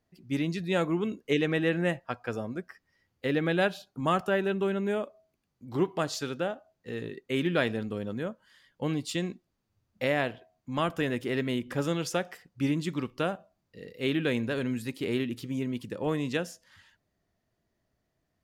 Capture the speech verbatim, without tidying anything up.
Birinci Dünya grubunun elemelerine hak kazandık. Elemeler Mart aylarında oynanıyor. Grup maçları da e, Eylül aylarında oynanıyor. Onun için eğer Mart ayındaki elemeyi kazanırsak birinci grupta e, Eylül ayında önümüzdeki Eylül iki bin yirmi ikide oynayacağız.